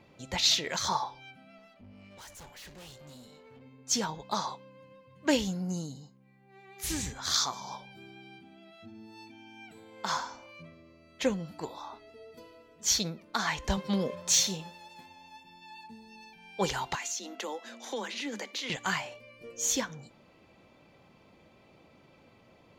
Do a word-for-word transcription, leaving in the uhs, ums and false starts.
你的时候，我总是为你骄傲，为你自豪。啊，中国，亲爱的母亲，我要把心中火热的挚爱向你